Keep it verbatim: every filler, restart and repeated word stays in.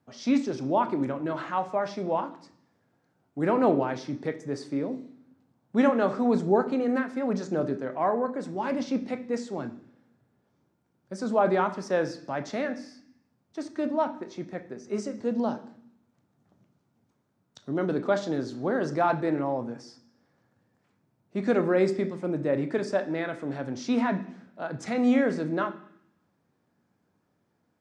She's just walking. We don't know how far she walked. We don't know why she picked this field. We don't know who was working in that field. We just know that there are workers. Why does she pick this one? This is why the author says, by chance, just good luck that she picked this. Is it good luck? Remember, the question is, where has God been in all of this? He could have raised people from the dead. He could have sent manna from heaven. She had uh, ten years of not